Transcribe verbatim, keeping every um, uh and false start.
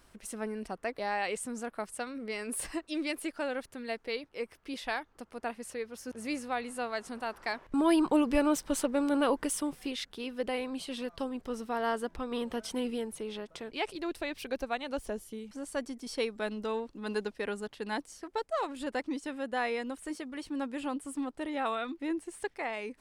Wypisywanie notatek. Ja jestem wzrokowcem, więc im więcej kolorów, tym lepiej. Jak piszę, to potrafię sobie po prostu zwizualizować notatkę. Moim ulubionym sposobem na naukę są fiszki. Wydaje mi się, że to mi pozwala zapamiętać najwięcej rzeczy. Jak idą Twoje przygotowania do sesji? W zasadzie dzisiaj będą. Będę dopiero zaczynać. Chyba dobrze, tak mi się wydaje. No w sensie byliśmy na bieżąco z materiałem, więc jest okej.